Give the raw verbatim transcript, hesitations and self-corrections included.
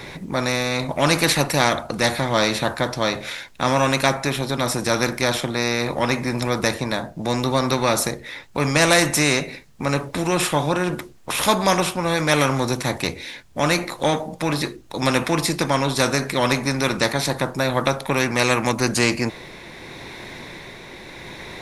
মানে অনেকের সাথে আ- দেখা হয়, সাক্ষাৎ হয়। আমার অনেক আত্মীয় স্বজন আছে যাদেরকে আসলে অনেক দিন ধরে দেখি না, বন্ধু বান্ধব আছে। ওই মেলায় যে মানে পুরো শহরের সব মানুষ মনে হয় মেলার মধ্যে থাকে। অনেক অপরিচিত, মানে পরিচিত মানুষ যাদেরকে অনেক দিন ধরে দেখা সাক্ষাৎ নাই, হঠাৎ করে ওই মেলার মধ্যে যে